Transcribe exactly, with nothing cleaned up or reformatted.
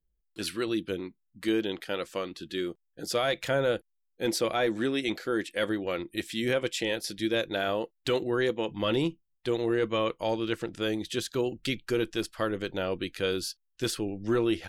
has really been good and kind of fun to do. And so I kind of, and so I really encourage everyone, if you have a chance to do that now, don't worry about money. Don't worry about all the different things. Just go get good at this part of it now, because this will really